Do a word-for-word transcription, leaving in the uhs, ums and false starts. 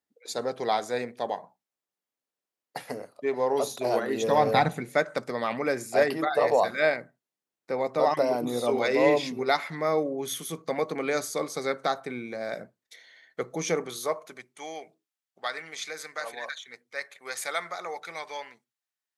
المناسبات والعزايم طبعًا. بيبقى رز حتى وعيش، طبعًا أنت يعني عارف الفتة بتبقى معمولة إزاي أكيد بقى، يا طبعًا. سلام! بتبقى طبعًا حتى يعني رز وعيش رمضان ولحمة وصوص الطماطم اللي هي الصلصة زي بتاعة ال الكشري بالضبط بالتوم، وبعدين مش لازم بقى في العيد رم عشان يتاكل، ويا سلام بقى لو واكلها ضاني.